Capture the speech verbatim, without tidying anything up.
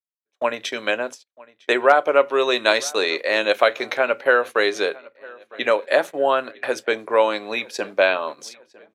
twenty-two minutes. They wrap it up really nicely, and if I can kind of paraphrase it, you know, F one has been growing leaps and bounds.